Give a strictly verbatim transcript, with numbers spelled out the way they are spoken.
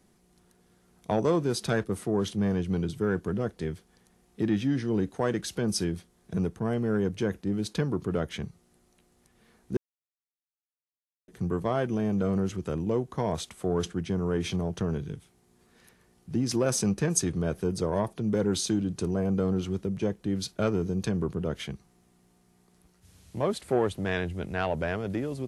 Although this type of forest management is very productive, it is usually quite expensive, and the primary objective is timber production. This can provide landowners with a low-cost forest regeneration alternative. These less intensive methods are often better suited to landowners with objectives other than timber production. Most forest management in Alabama deals with